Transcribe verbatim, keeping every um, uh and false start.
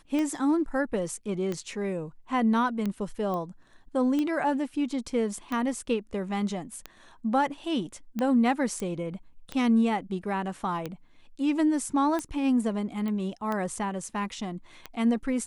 His own purpose, it is true, had not been fulfilled. The leader of the fugitives had escaped their vengeance. But hate, though never sated, can yet be gratified. Even the smallest pangs of an enemy are a satisfaction, and the priest